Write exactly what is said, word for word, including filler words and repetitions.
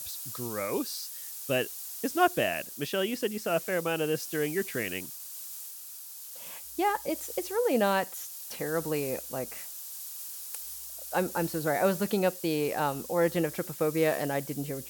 gross, but it's not bad. Michelle, you said you saw a fair amount of this during your training. Yeah, it's it's really not terribly like. I'm I'm so sorry. I was looking up the um, origin of trypophobia, and I didn't hear what